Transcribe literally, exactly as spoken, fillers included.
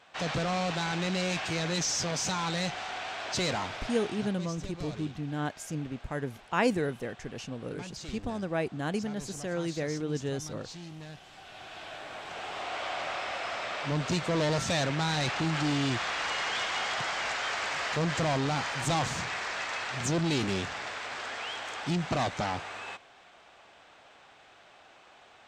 Però da Nenè che adesso sale. C'era. Appeal even among people who do not seem to be part of either of their traditional voters, just people on the right, not even necessarily very religious or. Monticolo lo ferma e quindi controlla Zoff, Zurlini, Improta.